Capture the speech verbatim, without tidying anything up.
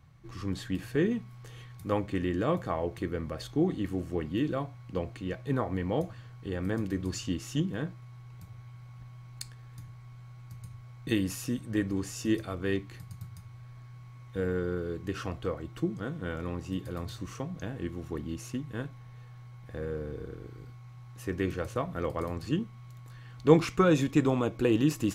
que je me suis fait. Donc, elle est là, Karaoke Vembasco, et vous voyez là, donc il y a énormément, il y a même des dossiers ici, hein. Et ici, des dossiers avec euh, des chanteurs et tout, hein. Allons-y, Alain Souchon, hein, et vous voyez ici, hein. euh, c'est déjà ça, alors allons-y. Donc, je peux ajouter dans ma playlist ici,